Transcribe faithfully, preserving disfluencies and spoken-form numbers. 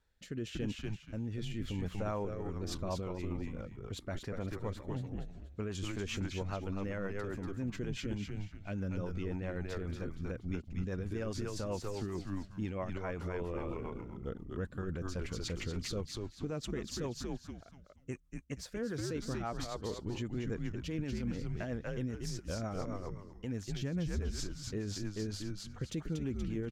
tradition and the history from without a scholarly uh, perspective, and of course religious traditions will have a narrative from within tradition, and then there'll be a narrative that that, we, that avails itself through you know archival uh, record, et cetera, et cetera. And so, so that's great. So it, it, it's fair to say, perhaps, or would you agree that Jainism, in its uh, in its genesis, is is particularly geared